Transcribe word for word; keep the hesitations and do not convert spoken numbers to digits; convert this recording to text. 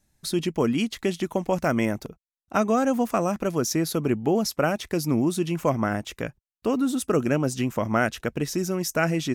curso de políticas de comportamento. Agora eu vou falar para você sobre boas práticas no uso de informática. Todos os programas de informática precisam estar registrados